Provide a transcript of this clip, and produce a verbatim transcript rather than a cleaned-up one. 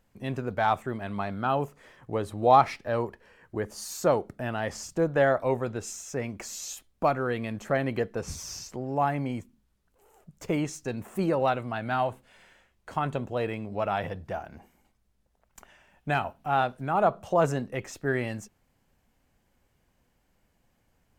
into the bathroom, and my mouth was washed out with soap, and I stood there over the sink sputtering and trying to get the slimy taste and feel out of my mouth, contemplating what I had done. Now, uh, not a pleasant experience.